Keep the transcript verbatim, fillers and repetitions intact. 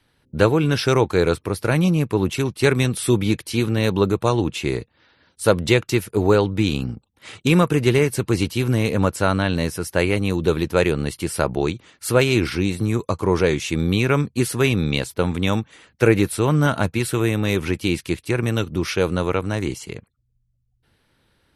Довольно широкое распространение получил термин «субъективное благополучие» (subjective well-being). Им определяется позитивное эмоциональное состояние удовлетворенности собой, своей жизнью, окружающим миром и своим местом в нем, традиционно описываемое в житейских терминах душевного равновесия.